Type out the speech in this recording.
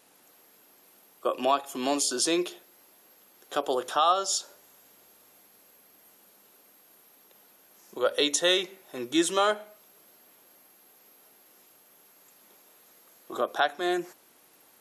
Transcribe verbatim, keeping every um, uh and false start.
Got Mike from Monsters Incorporated. A couple of cars. We've got E T and Gizmo. We've got Pac-Man.